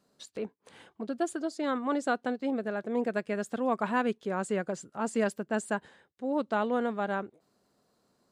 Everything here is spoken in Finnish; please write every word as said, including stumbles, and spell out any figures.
Mutta tässä tosiaan moni saattaa nyt ihmetellä, että minkä takia tästä ruokahävikkiasiasta tässä puhutaan luonnonvara